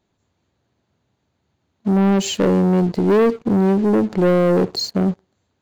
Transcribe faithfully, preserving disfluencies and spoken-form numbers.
маша и медведь не влюбляются